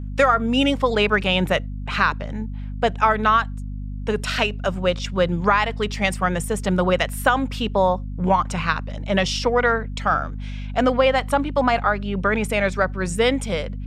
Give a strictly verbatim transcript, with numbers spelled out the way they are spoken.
there are meaningful labor gains that happen, but are not the type of which would radically transform the system the way that some people want to happen in a shorter term. And the way that some people might argue Bernie Sanders represented